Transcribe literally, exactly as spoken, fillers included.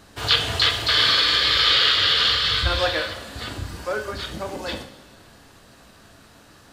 Sounds like a boat going probably